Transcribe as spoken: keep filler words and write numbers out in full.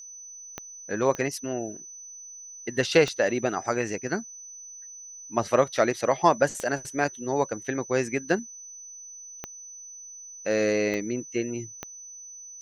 اللي هو كان اسمه الدشاش تقريبا او حاجه زي كده. ما اتفرجتش عليه بصراحه، بس انا سمعت ان هو كان فيلم كويس جدا. آه مين تاني؟